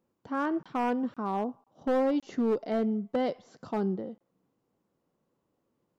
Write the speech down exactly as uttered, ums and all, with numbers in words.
Tán Tarn Hall, Hoi Chu and Babes Conde.